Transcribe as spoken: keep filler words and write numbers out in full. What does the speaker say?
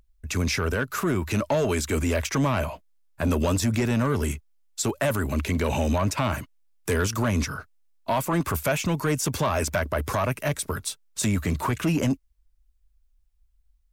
to ensure their crew can always go the extra mile, and the ones who get in early so everyone can go home on time. There's Grainger, offering professional-grade supplies backed by product experts so you can quickly and